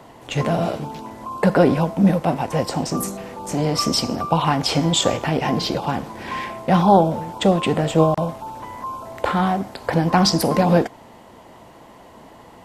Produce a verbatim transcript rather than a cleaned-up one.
觉得哥哥以后没有办法再从事这些事情了，包含潜水，他也很喜欢。然后就觉得说，他可能当时走掉会